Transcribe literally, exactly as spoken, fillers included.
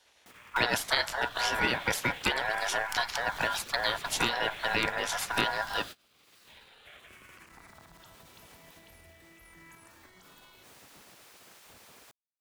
Предоставить объявление о присоединении незамедлительно предоставляя официальное проверенное заседание.